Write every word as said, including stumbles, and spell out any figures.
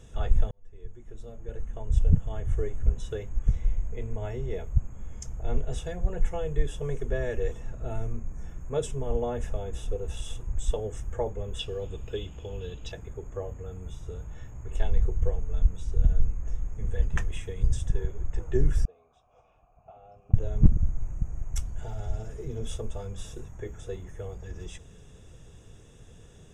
I can't hear because I've got a constant high frequency in my ear. And I say I want to try and do something about it. Um, most of my life I've sort of solved problems for other people, the technical problems, the mechanical problems, um, inventing machines to, to do things. And um, uh, you know, sometimes people say you can't do this.